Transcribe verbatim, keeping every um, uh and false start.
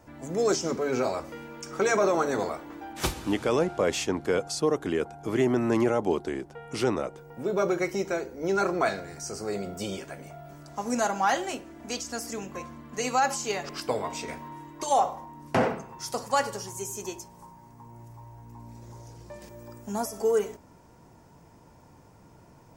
В булочную побежала. Хлеба дома не было. Николай Пащенко, сорок лет, временно не работает, женат. Вы, бабы, какие-то ненормальные со своими диетами. А вы нормальный? Вечно с рюмкой. Да и вообще. Что вообще? То, что хватит уже здесь сидеть. У нас горе.